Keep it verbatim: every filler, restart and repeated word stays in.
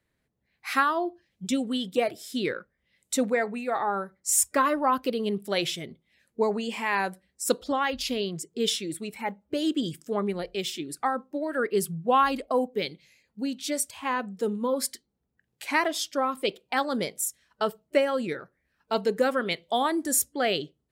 How do we get here to where we are skyrocketing inflation, where we have supply chains issues, we've had baby formula issues, our border is wide open, we just have the most catastrophic elements of failure of the government on display